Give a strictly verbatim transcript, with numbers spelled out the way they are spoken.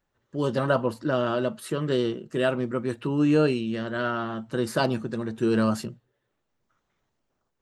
pude tener la, la, la opción de crear mi propio estudio y hará tres años que tengo el estudio de grabación.